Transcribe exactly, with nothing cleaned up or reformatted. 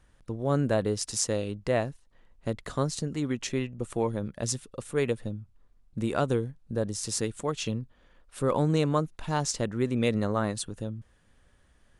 The one, that is to say, Death, had constantly retreated before him as if afraid of him. The other, that is to say, Fortune, for only a month past had really made an alliance with him.